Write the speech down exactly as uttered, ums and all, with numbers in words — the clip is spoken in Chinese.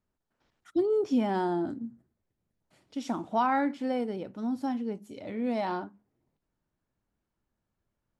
春天，这赏花儿之类的也不能算是个节日呀。